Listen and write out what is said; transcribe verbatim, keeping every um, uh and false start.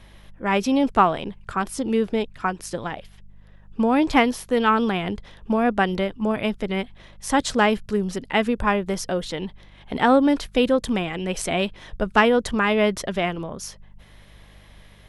Rising and falling, constant movement, constant life. More intense than on land, more abundant, more infinite, such life blooms in every part of this ocean, an element fatal to man, they say, but vital to myriads of animals.